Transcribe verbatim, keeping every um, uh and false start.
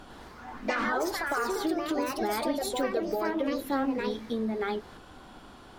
The house passed through marriage to the Bolton family in the nineteen